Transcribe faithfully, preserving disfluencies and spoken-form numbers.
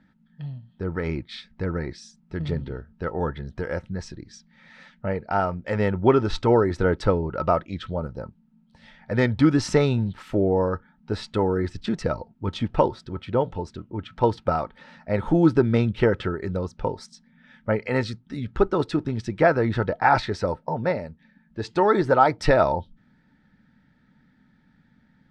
mm. their age, their race, their mm. gender, their origins, their ethnicities, right? Um, and then what are the stories that are told about each one of them? And then do the same for the stories that you tell, what you post, what you don't post, what you post about, and who is the main character in those posts, right? And as you, you put those two things together, you start to ask yourself, oh man, the stories that I tell